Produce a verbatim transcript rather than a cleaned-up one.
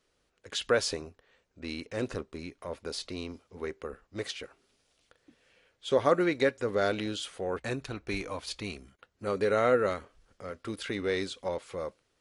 expressing the enthalpy of the steam-vapor mixture. So how do we get the values for enthalpy of steam? Now there are uh, uh, two, three ways of uh,